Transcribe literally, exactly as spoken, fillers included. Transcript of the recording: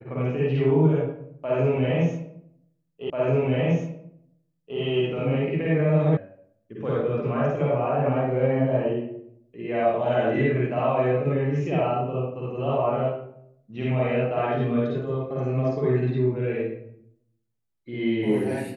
Quando você julga, faz um mês, faz um mês e tô meio que pegando. E, pô, quanto mais trabalha, mais ganha, né? E, e a hora livre e tal, aí eu tô meio viciado, tô, tô toda hora, de manhã, tarde, de noite, eu tô fazendo umas corridas de Uber aí. E,